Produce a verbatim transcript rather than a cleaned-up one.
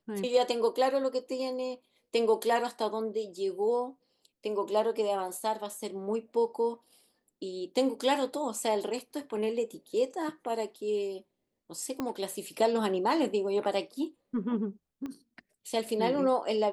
Sí, Sí, ya tengo claro lo que tiene, tengo claro hasta dónde llegó, tengo claro que de avanzar va a ser muy poco y tengo claro todo, o sea, el resto es ponerle etiquetas para que, no sé cómo clasificar los animales, digo yo, ¿para aquí? Si al final sí, uno en la